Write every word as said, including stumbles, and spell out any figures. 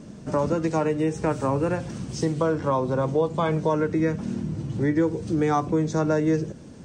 Trouser दिखा रहे हैं, ये इसका ट्राउज़र है, सिंपल ट्राउज़र है, बहुत फाइन क्वालिटी है। वीडियो में आपको इंशाल्लाह ये